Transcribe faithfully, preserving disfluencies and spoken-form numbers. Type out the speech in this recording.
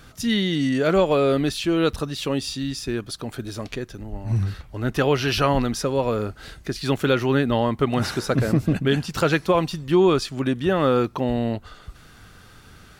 Si, alors, euh, messieurs, la tradition ici, c'est parce qu'on fait des enquêtes, nous, on, mmh. on interroge les gens, on aime savoir euh, qu'est-ce qu'ils ont fait la journée. Non, un peu moins que ça quand même. Mais une petite trajectoire, une petite bio, euh, si vous voulez bien, euh, qu'on...